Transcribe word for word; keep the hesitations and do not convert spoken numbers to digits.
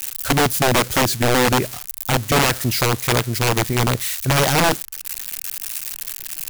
coming from that place of humility. I do not control, cannot control everything, and I, and I, I don't,